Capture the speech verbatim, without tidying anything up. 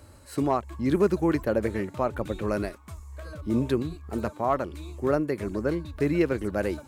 சுமார் இருபது கோடி தடவைகள் பார்க்கப்பட்டுள்ளன. இன்றும் அந்த பாடல் குழந்தைகள் முதல் பெரியவர்கள் வரை